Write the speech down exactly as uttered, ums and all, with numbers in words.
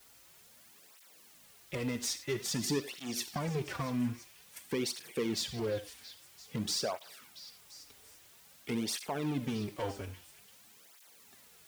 And it's it's as if he's finally come face to face with himself. And he's finally being open.